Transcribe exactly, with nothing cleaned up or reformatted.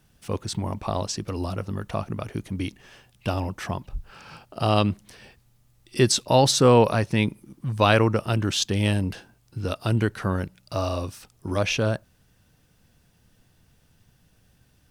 focus more on policy, but a lot of them are talking about who can beat Donald Trump. Um, it's also, I think, vital to understand the undercurrent of Russia